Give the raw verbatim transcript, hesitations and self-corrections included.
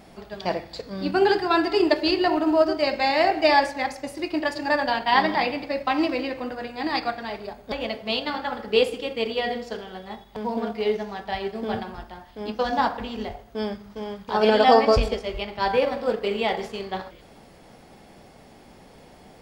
Correct. இவங்களுக்கு வந்துட்டு இந்த ஃபீல்ட்ல விடும்போது தே வேர் தே ஆர் ஸ்பெசிபிக் இன்ட்ரெஸ்ட்ங்கறத அந்த டாலன்ட் ஐடென்டிஃபை பண்ணி வெளியில கொண்டு வரீங்கன்னு ஐ காட் an ஐடியா. எனக்கு மெயினா வந்து அவனுக்கு பேசிக்கே தெரியாதுன்னு சொல்லலங்க. ஹோம்வொர்க் எழுத மாட்டான், எதுவும் பண்ண மாட்டான். இப்போ வந்து அப்படி இல்ல. அவனோட ஹோம்வொர்க் எனக்கு அதே வந்து ஒரு பெரிய அதிசயம் தான்.